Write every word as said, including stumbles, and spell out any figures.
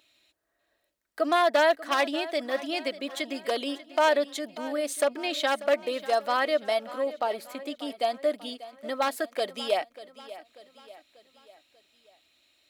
घुमाऽदार खाड़ियें ते नदियें दे बिच्च दी ग'ली भारत च दुए सभनें शा बड्डे व्यवहार्य मैंग्रोव पारिस्थितिकी तैंतर गी निवासत करदी ऐ।